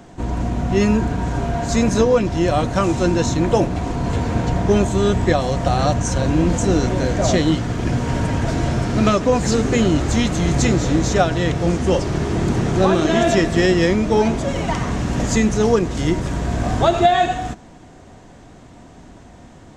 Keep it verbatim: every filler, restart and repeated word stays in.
因薪资问题而抗争的行动，公司表达诚挚的歉意。那么，公司并已积极进行下列工作，那么以解决员工薪资问题。完全。